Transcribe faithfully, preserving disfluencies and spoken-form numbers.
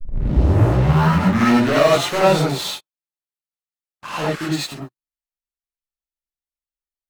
In God's presence, Hare Krishna.